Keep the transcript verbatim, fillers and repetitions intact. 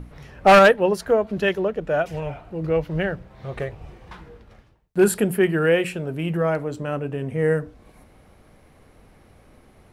All right, well, let's go up and take a look at that, and we'll, we'll go from here. Okay. This configuration, the V drive was mounted in here.